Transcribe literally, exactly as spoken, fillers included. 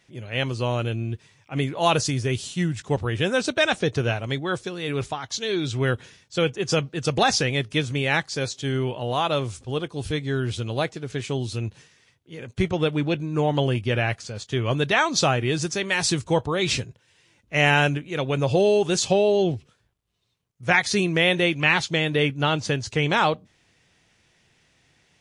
you know, Amazon and, I mean, Odyssey is a huge corporation, and there's a benefit to that. I mean, we're affiliated with Fox News, where so it, it's a it's a blessing. It gives me access to a lot of political figures and elected officials and, you know, people that we wouldn't normally get access to. On the downside is it's a massive corporation, and you know, when the whole this whole vaccine mandate, mask mandate nonsense came out,